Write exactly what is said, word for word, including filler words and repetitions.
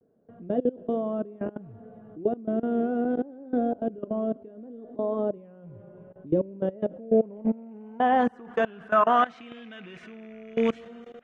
ما القارعة وما أدراك ما القارعة يوم يكون الناس كالفراش المبثوث